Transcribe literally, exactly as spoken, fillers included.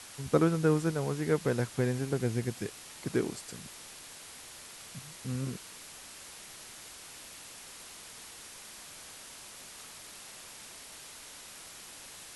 Tal vez no te guste la música, pero la experiencia es lo que hace que te, que te guste. Mm,